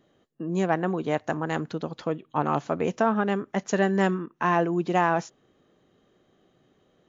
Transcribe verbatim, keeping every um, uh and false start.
nyilván nem úgy értem, ha nem tudod, hogy analfabéta, hanem egyszerűen nem áll úgy rá, azt